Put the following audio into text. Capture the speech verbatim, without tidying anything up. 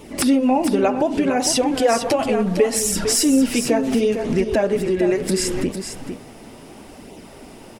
de la population qui attend une baisse significative des tarifs de l'électricité.